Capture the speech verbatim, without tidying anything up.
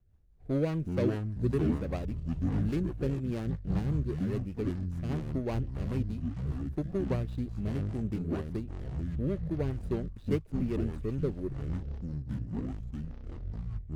Huang சவ் குதிரை சவாரி, லின் பெங்மியான் நான்கு அழகிகள், சான் ஹுவான் அமைதி, புப்புபாஷி மணிக்கூண்டின் ஓசை, ஊ குவான் சோங் ஷேக்ஸ்பியரின் சொந்த ஊர்.